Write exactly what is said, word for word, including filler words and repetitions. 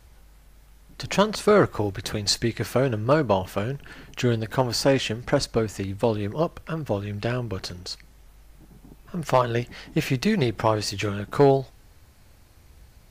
To transfer a call between speakerphone and mobile phone, during the conversation press both the volume up and volume down buttons. And finally, if you do need privacy during a call,